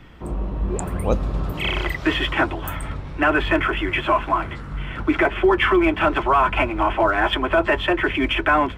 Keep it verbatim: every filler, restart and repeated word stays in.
What? This is Temple. Now the centrifuge is offline. We've got four trillion tons of rock hanging off our ass, and without that centrifuge to balance